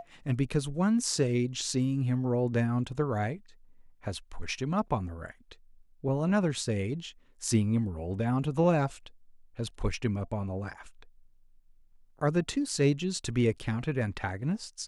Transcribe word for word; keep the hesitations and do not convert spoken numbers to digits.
and because one sage, seeing him roll down to the right, has pushed him up on the right, while another sage, seeing him roll down to the left, has pushed him up on the left. Are the two sages to be accounted antagonists?